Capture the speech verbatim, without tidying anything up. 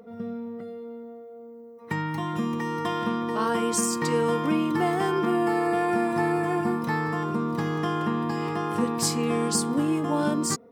I still remember the tears we once